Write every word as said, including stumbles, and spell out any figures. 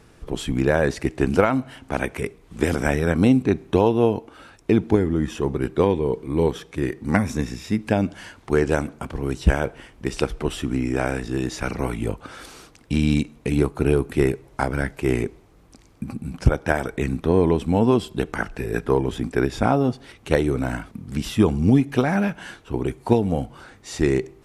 Posibilidades que tendrán para que verdaderamente todo el pueblo y sobre todo los que más necesitan puedan aprovechar de estas posibilidades de desarrollo. Y yo creo que habrá que tratar en todos los modos, de parte de todos los interesados, que hay una visión muy clara sobre cómo se